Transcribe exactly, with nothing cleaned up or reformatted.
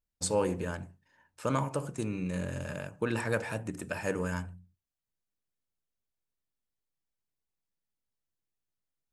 مصايب يعني. فانا اعتقد ان آه، كل حاجه بحد بتبقى حلوه يعني.